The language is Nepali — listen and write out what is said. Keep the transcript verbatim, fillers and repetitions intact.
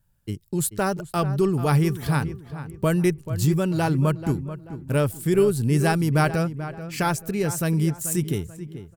उस्ताद अब्दुल वाहिद खान, पण्डित जीवनलाल मट्टू र फिरोज निजामीबाट शास्त्रीय सङ्गीत सिके।